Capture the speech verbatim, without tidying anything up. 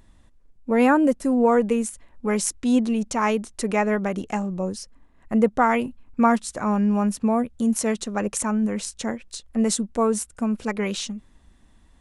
whereon the two worthies were speedily tied together by the elbows, and the party marched on once more in search of Alexander's church and the supposed conflagration.